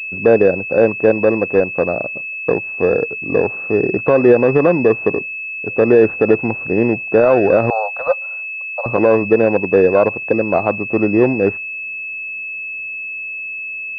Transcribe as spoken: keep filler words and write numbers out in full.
بالي يعني في ايا كان بقى المكان. فانا لو في لو في ايطاليا مثلا، بس ايطاليا اختلاف مصريين وبتاع وقهوه وكده، انا خلاص الدنيا مرضيه، بعرف اتكلم مع حد طول اليوم.